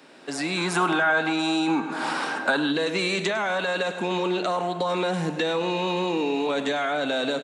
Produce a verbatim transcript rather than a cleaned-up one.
العزيز العليم الذي جعل لكم الأرض مهدا وجعل لكم